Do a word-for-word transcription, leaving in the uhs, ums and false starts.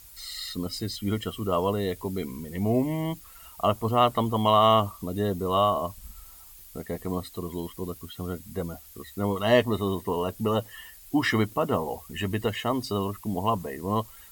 jsme si svýho času dávali jakoby minimum, ale pořád tam ta malá naděje byla a tak jakmile se to rozloustlo, tak už jsem řekl, jdeme. Prostě, nebo ne, jakmile se to rozloustlo, ale jakmile už vypadalo, že by ta šance trošku mohla být. Ono